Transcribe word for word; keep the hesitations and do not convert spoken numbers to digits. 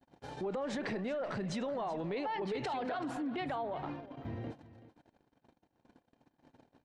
我当时肯定很激动啊，我没我没找詹姆斯，你别找我。